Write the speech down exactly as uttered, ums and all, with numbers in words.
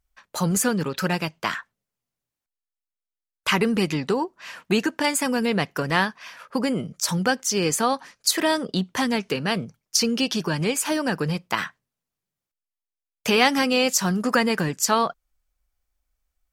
범선으로 돌아갔다. 다른 배들도 위급한 상황을 맞거나 혹은 정박지에서 출항 입항할 때만 증기기관을 사용하곤 했다. 대양항의 전 구간에 걸쳐